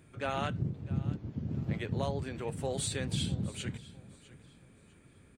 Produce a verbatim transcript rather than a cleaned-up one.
guard and get lulled into a false sense of security.